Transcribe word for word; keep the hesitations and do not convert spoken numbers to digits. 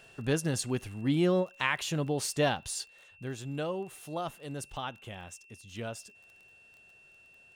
business with real actionable steps. There's no fluff in this podcast. It's just